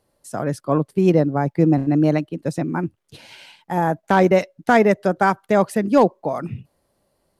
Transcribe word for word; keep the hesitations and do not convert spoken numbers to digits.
olisiko ollut viiden vai kymmenen mielenkiintoisemman ää, taide, taide, tota, teoksen joukkoon.